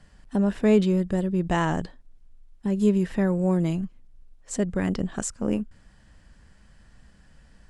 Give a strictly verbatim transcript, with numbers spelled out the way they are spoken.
I'm afraid you had better be bad. I give you fair warning, said Brandon huskily.